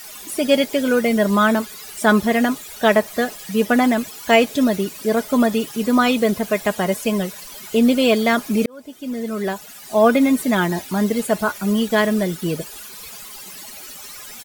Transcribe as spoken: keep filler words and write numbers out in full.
സിഗരറ്റുകളുടെ നിർമ്മാണം, സംഭരണം, കടത്ത്, വിപണനം, കയറ്റുമതി, ഇറക്കുമതി, ഇതുമായി ബന്ധപ്പെട്ട പരസ്യങ്ങൾ എന്നിവയെല്ലാം നിരോധിക്കുന്നതിനുള്ള ഓർഡിനൻസിനാണ് മന്ത്രിസഭ അംഗീകാരം നൽകിയത്.